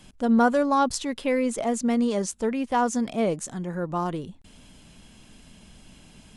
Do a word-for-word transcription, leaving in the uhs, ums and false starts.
The mother lobster carries as many as thirty thousand eggs under her body.